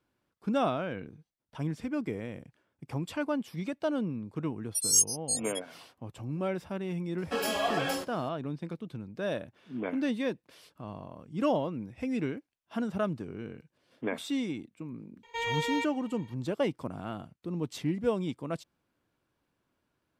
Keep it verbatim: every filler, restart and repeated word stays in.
그날 당일 새벽에 경찰관 죽이겠다는 글을 올렸어요. 네. 어, 정말 살해 행위를 했다 이런 생각도 드는데, 네. 근데 이게 어, 이런 행위를 하는 사람들 네. 혹시 좀 정신적으로 좀 문제가 있거나 또는 뭐 질병이 있거나